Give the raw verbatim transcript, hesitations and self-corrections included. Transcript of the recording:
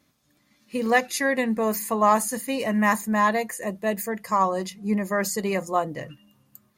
He lectured in both philosophy and mathematics at Bedford College, University of London.